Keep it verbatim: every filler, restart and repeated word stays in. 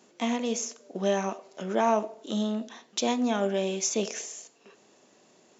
Alice will arrive in January sixth.